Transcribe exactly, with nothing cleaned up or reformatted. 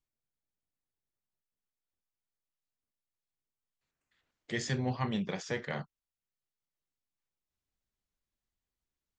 ¿Qué se moja mientras seca?